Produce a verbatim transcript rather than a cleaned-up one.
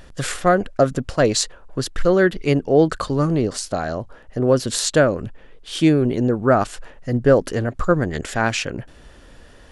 The front of the place was pillared in old colonial style and was of stone, hewn in the rough and built in a permanent fashion.